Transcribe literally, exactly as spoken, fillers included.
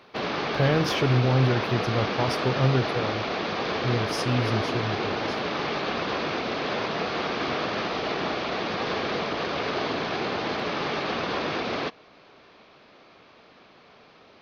Parents should warn their kids about possible undertow of sieves and swimming pools.